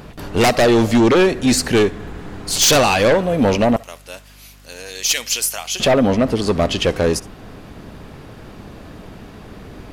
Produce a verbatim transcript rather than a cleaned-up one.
Latają wióry, iskry strzelają, no i można naprawdę się przestraszyć, ale można też zobaczyć, jaka jest